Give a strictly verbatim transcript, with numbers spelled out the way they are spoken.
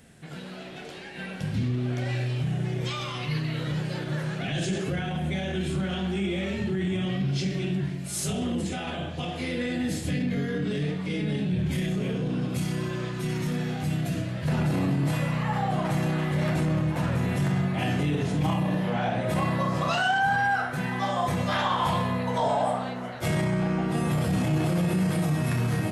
As a crowd gathers round the angry young chicken, someone's got a bucket in his finger, licking and giggling. And his mama cried,